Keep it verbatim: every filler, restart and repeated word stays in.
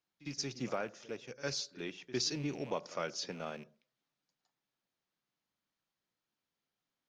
Zieht sich die Waldfläche östlich bis in die Oberpfalz hinein.